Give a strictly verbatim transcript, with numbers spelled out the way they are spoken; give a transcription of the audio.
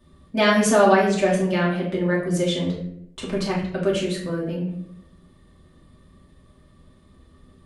Now he saw why his dressing gown had been requisitioned to protect a butcher's clothing.